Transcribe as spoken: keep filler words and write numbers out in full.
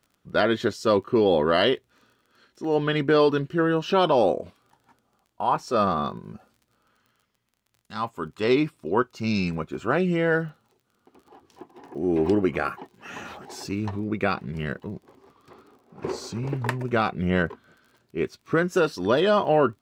That is just so cool, right? It's a little mini build Imperial shuttle. Awesome. Now for day fourteen, which is right here. Ooh, who do we got? Let's see who we got in here. Ooh. Let's see who we got in here. It's Princess Leia